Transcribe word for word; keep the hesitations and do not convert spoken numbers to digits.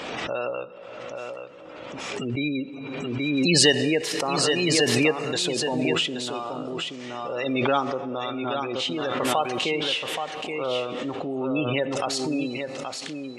Ndi njëzet vjet njëzet vjet besoj po mbushin emigrantët në Greqi dhe për fat keq nuk u njihet asnjë